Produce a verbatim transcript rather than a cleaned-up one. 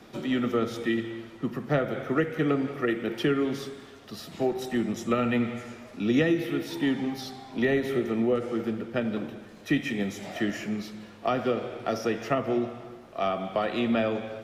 At the university, who prepare the curriculum, create materials to support students' learning, liaise with students, liaise with and work with independent teaching institutions, either as they travel um, by email